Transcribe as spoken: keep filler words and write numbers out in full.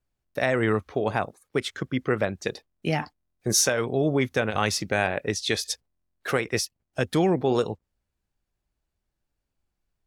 the area of poor health, which could be prevented. Yeah. And so all we've done at Icy Bear is just create this adorable little